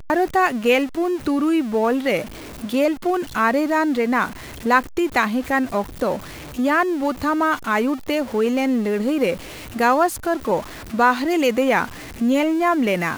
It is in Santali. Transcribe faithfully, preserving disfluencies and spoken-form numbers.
ᱵᱷᱟᱨᱚᱛᱟᱜ ᱜᱮᱞᱯᱩᱱ ᱛᱩᱨᱩᱭ ᱵᱚᱞ ᱨᱮ ᱜᱮᱞᱯᱩᱱ ᱟᱨᱮ ᱨᱟᱱ ᱨᱮᱱᱟᱜ ᱞᱟᱹᱠᱛᱤ ᱛᱟᱦᱮᱸᱠᱟᱱ ᱚᱠᱛᱚ ᱤᱭᱟᱱ ᱵᱳᱛᱷᱟᱢ ᱟᱜ ᱟᱹᱭᱩᱨᱛᱮ ᱦᱩᱭᱞᱮᱱ ᱞᱟᱹᱲᱦᱟᱹᱭ ᱨᱮ ᱜᱟᱣᱟᱥᱠᱟᱨ ᱠᱚ ᱵᱟᱦᱨᱮ ᱞᱮᱫᱮᱭᱟ ᱧᱮᱞᱧᱟᱢ ᱞᱮᱱᱟ ᱾